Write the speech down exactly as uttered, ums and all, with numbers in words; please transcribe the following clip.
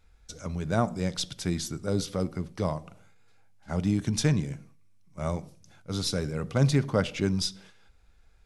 And without the expertise that those folk have got, how do you continue? Well, as I say, there are plenty of questions.